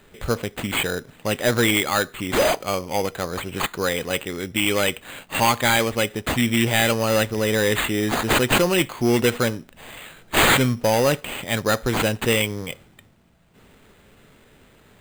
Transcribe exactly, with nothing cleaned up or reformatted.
perfect t-shirt. Like, every art piece of all the covers was just great. Like, it would be, like, Hawkeye with, like, the T V hat on one of, like, the later issues. Just, like, so many cool different symbolic and representing